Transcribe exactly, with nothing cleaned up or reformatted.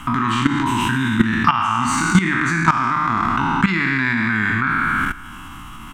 per lo sviluppo sostenibile A S I S, ieri ha presentato il rapporto P N R R